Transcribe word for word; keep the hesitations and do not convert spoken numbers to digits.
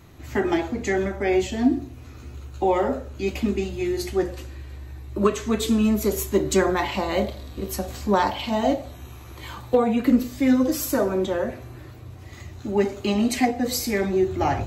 for microdermabrasion, or it can be used with, which, which means it's the derma head. It's a flat head. Or you can fill the cylinder with any type of serum you'd like.